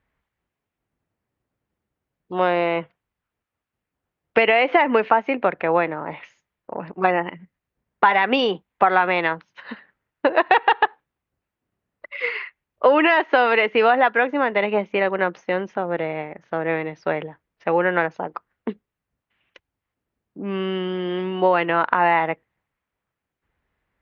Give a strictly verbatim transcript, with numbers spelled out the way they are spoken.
Muy... Pero esa es muy fácil porque, bueno, es... Bueno, para mí, por lo menos. Una sobre, si vos la próxima tenés que decir alguna opción sobre, sobre Venezuela. Seguro no la saco. Mm, bueno, a ver.